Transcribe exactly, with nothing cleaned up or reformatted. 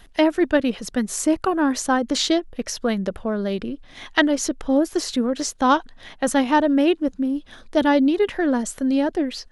"Everybody has been sick on our side the ship," explained the poor lady, "and I suppose the stewardess thought, as I had a maid with me, that I needed her less than the others.